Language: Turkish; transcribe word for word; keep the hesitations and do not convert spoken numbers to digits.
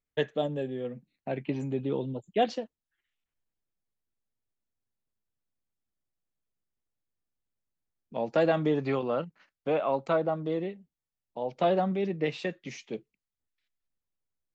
Evet, ben de diyorum. Herkesin dediği olması. Gerçi altı aydan beri diyorlar ve altı aydan beri altı aydan beri dehşet düştü.